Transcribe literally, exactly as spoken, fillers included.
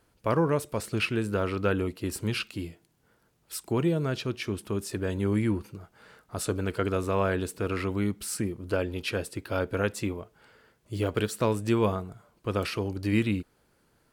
Пару раз послышались даже далекие смешки. Вскоре я начал чувствовать себя неуютно, особенно когда залаяли сторожевые псы в дальней части кооператива. Я привстал с дивана, подошел к двери.